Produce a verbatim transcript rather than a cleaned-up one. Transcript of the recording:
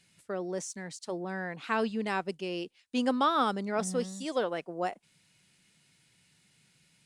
for listeners to learn how you navigate being a mom and you're also a Mhm. healer. Like what